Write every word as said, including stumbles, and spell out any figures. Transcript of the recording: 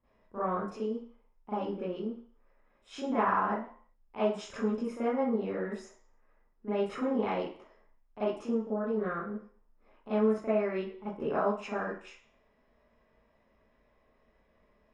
Bronte, A B She died, aged twenty-seven years, May twenty-eighth, eighteen forty-nine, and was buried at the Old Church